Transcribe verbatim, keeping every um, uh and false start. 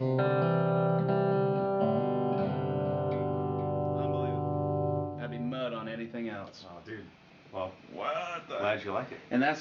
Unbelievable. That'd be mud on anything else. Oh, dude. Well, what the? Glad you like it. And that's